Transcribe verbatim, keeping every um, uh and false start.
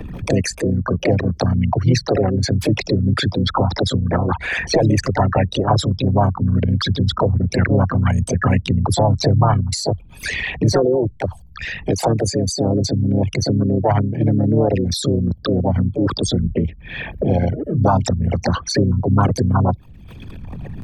teksti, joka kerrotaan niin kuin historiallisen fiktion yksityiskohtaisuudella. Siellä listataan kaikki asut ja vaakunoiden yksityiskohdat ja ruokalajit ja kaikki niin kuin sä oot siellä maailmassa. Niin se oli uutta. Että fantasiassa oli semmoinen, ehkä semmoinen vähän enemmän nuorille suunnattu ja vähän puhtoisempi valtavirta silloin, kun Martin aloitti.